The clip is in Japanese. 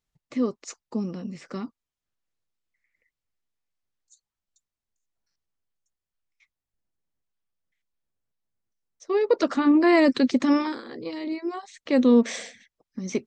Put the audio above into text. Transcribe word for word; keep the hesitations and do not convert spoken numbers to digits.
手を突っ込んだんですか？そういうこと考えるときたまにありますけど、じ